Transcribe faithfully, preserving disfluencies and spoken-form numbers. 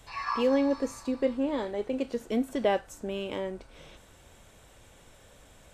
dealing with the stupid hand. I think it just insta-deaths me, and